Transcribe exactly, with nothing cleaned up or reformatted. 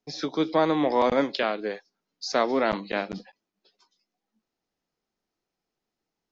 این سکوت منو مقاوم کرده، صبورم کرده